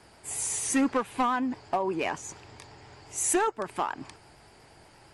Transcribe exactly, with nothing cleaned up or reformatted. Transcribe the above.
Super fun. Oh yes. Super fun.